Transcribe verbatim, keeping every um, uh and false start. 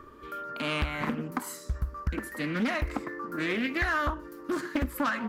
and extend the neck. There you go. It's like